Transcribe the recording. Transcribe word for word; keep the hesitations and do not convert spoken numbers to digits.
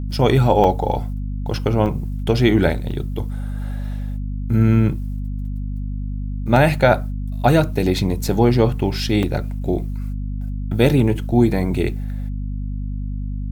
se on ihan ok, koska se on tosi yleinen juttu. Mm, mä ehkä ajattelisin, että se voisi johtua siitä, kun veri nyt kuitenkin